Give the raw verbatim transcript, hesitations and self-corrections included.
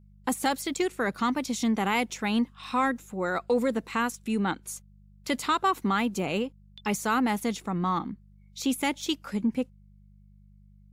a substitute for a competition that I had trained hard for over the past few months. To top off my day, I saw a message from Mom. She said she couldn't pick